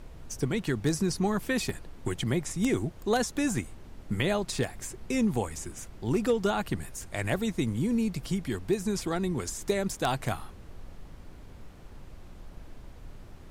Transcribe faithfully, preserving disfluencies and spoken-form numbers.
It's to make your business more efficient, which makes you less busy. Mail checks, invoices, legal documents, and everything you need to keep your business running with Stamps dot com.